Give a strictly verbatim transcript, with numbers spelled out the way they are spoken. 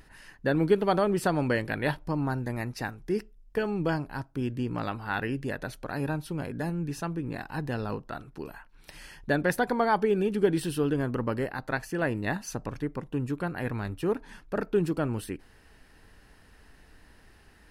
Dan mungkin teman-teman bisa membayangkan ya, pemandangan cantik, kembang api di malam hari di atas perairan sungai dan di sampingnya ada lautan pula. Dan pesta kembang api ini juga disusul dengan berbagai atraksi lainnya seperti pertunjukan air mancur, pertunjukan musik.